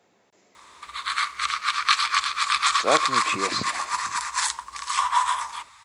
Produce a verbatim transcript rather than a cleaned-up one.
так нечестно